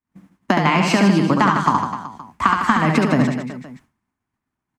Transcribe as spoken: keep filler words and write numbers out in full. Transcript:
本来生意不大好，他看了这本